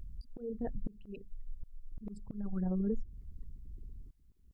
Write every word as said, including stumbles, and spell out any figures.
cuenta de que los colaboradores